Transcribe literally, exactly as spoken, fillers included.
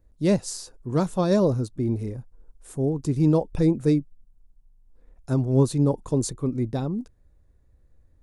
Yes, Raphael has been here, for did he not paint the... And was he not consequently damned?